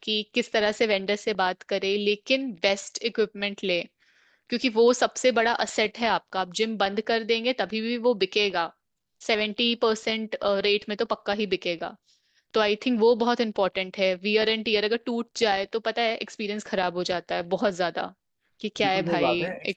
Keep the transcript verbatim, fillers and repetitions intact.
कि किस तरह से वेंडर से बात करे, लेकिन बेस्ट इक्विपमेंट ले, क्योंकि वो सबसे बड़ा असेट है आपका। आप जिम बंद कर देंगे तभी भी वो बिकेगा, सेवेंटी परसेंट रेट में तो पक्का ही बिकेगा। तो आई थिंक वो बहुत इंपॉर्टेंट है। वियर एंड टीयर अगर टूट जाए तो पता है एक्सपीरियंस खराब हो जाता है बहुत ज्यादा, कि क्या है बिल्कुल सही बात भाई है। एक।